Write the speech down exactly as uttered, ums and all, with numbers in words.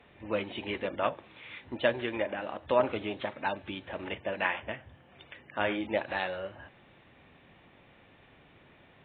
về chỉ nghe tầm đó chẳng dừng nè đã là toán của dừng chặt đam bị thầm lên tờ đài đó hay nè đã